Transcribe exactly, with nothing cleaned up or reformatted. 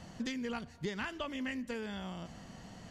Disneyland, llenando mi mente de...